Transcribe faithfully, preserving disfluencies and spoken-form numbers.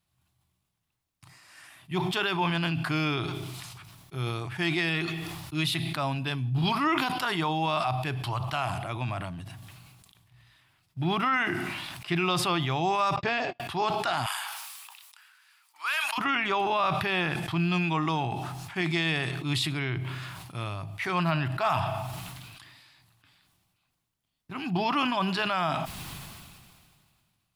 육 절에 보면은 그 회개 의식 가운데 물을 갖다 여호와 앞에 부었다라고 말합니다. 물을 길러서 여호와 앞에 부었다. 왜 물을 여호와 앞에 붓는 걸로 회개 의식을 어, 표현할까? 그럼 물은 언제나